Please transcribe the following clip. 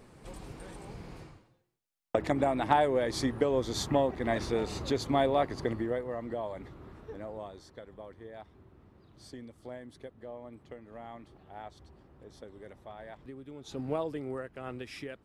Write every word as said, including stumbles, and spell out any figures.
I come down the highway, I see billows of smoke, and I says, just my luck, it's going to be right where I'm going. And it was. Got about here, seen the flames, kept going, turned around, asked. They said, we got a fire. They were doing some welding work on the ship.